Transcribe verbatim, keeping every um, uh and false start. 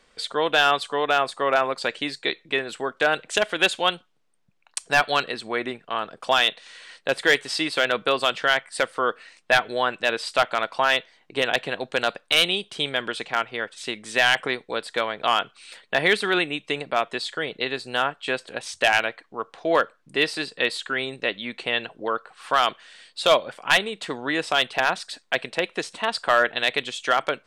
Scroll down, scroll down, scroll down. Looks like he's getting his work done, except for this one. That one is waiting on a client. That's great to see. So I know Bill's on track, except for that one that is stuck on a client. Again, I can open up any team member's account here to see exactly what's going on. Now, here's the really neat thing about this screen. It is not just a static report. This is a screen that you can work from. So if I need to reassign tasks, I can take this task card and I can just drop it